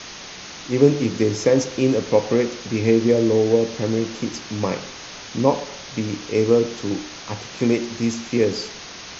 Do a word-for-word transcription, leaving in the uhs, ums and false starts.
Even if they sense inappropriate behavior, lower primary kids might not be able to articulate these fears.